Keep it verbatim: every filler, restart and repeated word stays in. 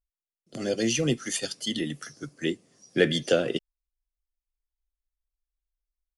Dans les régions les plus fertiles et les plus peuplées, l'habitat est